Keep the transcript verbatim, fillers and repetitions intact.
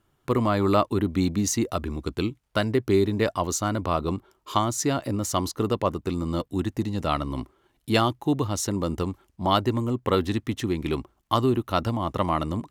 റുമായുള്ള ഒരു ബിബിസി അഭിമുഖത്തിൽ തന്റെ പേരിന്റെ അവസാനഭാഗം ഹാസ്യ എന്ന സംസ്കൃത പദത്തിൽ നിന്ന് ഉരുത്തിരിഞ്ഞതാണെന്നും യാക്കൂബ് ഹസ്സൻ ബന്ധം മാധ്യമങ്ങൾ പ്രചരിപ്പിച്ചുവെങ്കിലും അത് ഒരു കഥ മാത്രമാണെന്നും